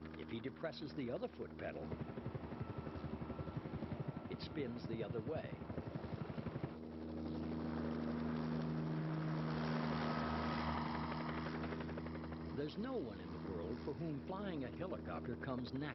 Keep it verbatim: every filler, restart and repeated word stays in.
If he depresses the other foot pedal, it spins the other way. There's no one in the world for whom flying a helicopter comes naturally.